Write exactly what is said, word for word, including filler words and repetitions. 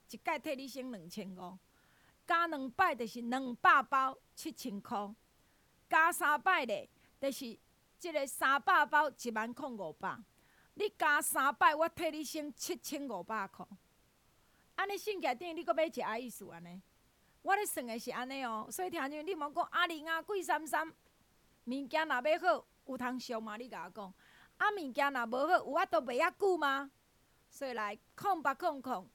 一届替你省两千五，加两摆就是两百包七千箍，加三摆咧，就是即个三百包一万块五百。你加三摆，我替你省七千五百箍。安尼算起来，等于你阁要食阿意思安尼。我咧算的是安尼哦，所以听众你莫讲阿玲啊贵三三，物件若要好，有通俗嘛？你甲我讲，啊物件若无好，有法度卖遐久吗？所以来空八空空